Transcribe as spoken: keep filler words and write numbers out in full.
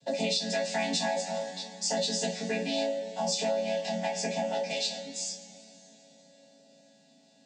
Locations are franchise-owned, such as the Caribbean, Australia, and Mexican locations.